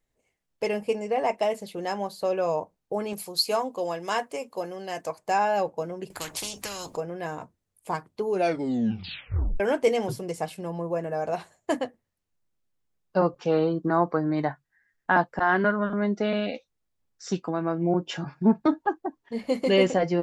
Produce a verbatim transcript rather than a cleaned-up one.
Pero en general acá desayunamos solo una infusión como el mate con una tostada o con un bizcochito o con una factura, algo. Pero no tenemos un desayuno muy bueno, la verdad. Ok, no, pues mira, acá normalmente sí comemos mucho de desayuno.